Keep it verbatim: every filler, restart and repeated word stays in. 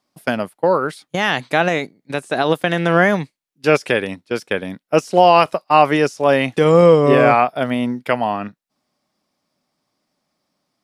Elephant, of course. Yeah, gotta. That's the elephant in the room. Just kidding. Just kidding. A sloth, obviously. Duh. Yeah, I mean, come on.